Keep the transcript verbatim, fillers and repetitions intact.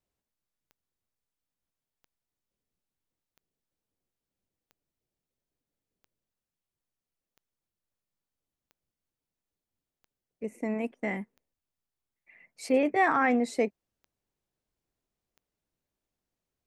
Kesinlikle. Şeyi de aynı şey.